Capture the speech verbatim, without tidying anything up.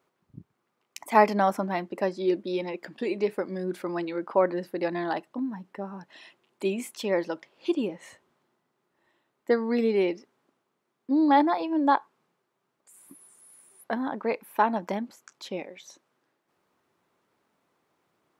it's hard to know sometimes, because you'll be in a completely different mood from when you recorded this video and you're like, oh my god, these chairs looked hideous. They really did. Mm, I'm not even that, I'm not a great fan of Demp's chairs.